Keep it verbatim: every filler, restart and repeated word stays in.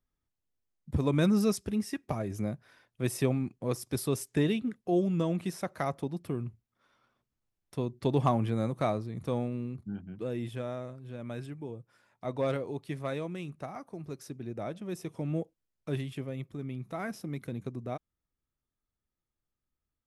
Pelo menos as principais, né? Vai ser um- as pessoas terem ou não que sacar todo turno. To- todo round, né, no caso. Então, Uhum. aí já, já é mais de boa. Agora, o que vai aumentar a complexibilidade vai ser como a gente vai implementar essa mecânica do dado